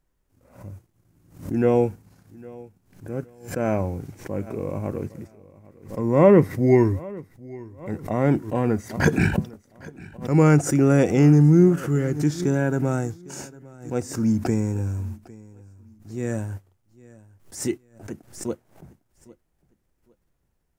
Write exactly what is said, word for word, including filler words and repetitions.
You know, you know, that sounds like a, how do I say, a lot of work, and I'm honestly, I'm honestly not in the mood for it. I just got out of my, my sleep and, um, yeah, sit, but, what?